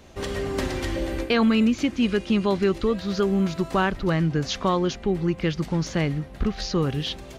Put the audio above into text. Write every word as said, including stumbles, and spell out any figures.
É uma iniciativa que envolveu todos os alunos do quarto ano das escolas públicas do concelho, professores,